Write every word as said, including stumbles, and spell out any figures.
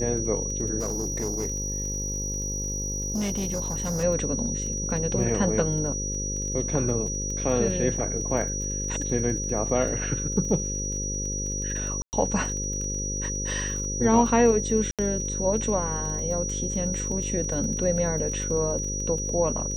先走就是让路给位。内地就好像没有这个东西，我感觉都是看灯的，都看灯，看谁反应快，谁能加塞儿。好吧。然后还有就是左转要提前出去，等对面的车都过了，